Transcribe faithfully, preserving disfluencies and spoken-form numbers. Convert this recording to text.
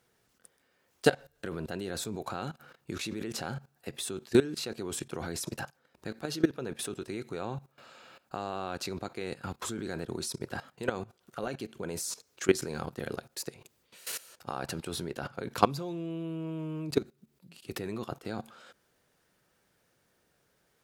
자, 여러분 다니엘아 수목화 육십일 일차 에피소드를 시작해 볼 수 있도록 하겠습니다. 백팔십일 번 에피소드 되겠고요. 아, 지금 밖에 아, 부슬비가 내리고 있습니다. You know, I like it when it's drizzling out there like today. 아, 참 좋습니다. 감성적이게 되는 것 같아요.